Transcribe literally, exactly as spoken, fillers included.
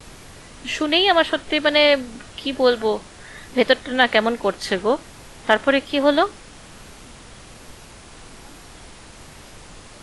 শুনেই আমার সত্যি মানে কি বলবো, ভেতরটা না কেমন করছে গো। তারপরে কি হলো?